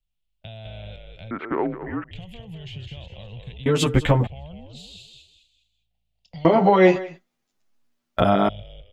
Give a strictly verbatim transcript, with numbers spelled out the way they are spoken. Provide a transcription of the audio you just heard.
Uh, Let's go. Cover versus go. Okay. Yours have become. Oh boy. Uh,